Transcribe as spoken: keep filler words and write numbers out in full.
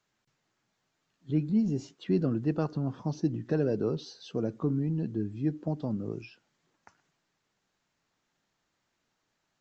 L'église est située dans le département français du Calvados, sur la commune de Vieux-Pont-en-Auge.